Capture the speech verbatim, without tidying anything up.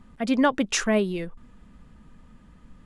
I did not betray you.